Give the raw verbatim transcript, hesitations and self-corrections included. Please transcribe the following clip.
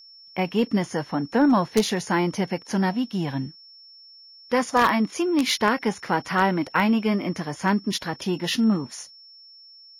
Ergebnisse von Thermo Fisher Scientific zu navigieren. Das war ein ziemlich starkes Quartal mit einigen interessanten strategischen Moves.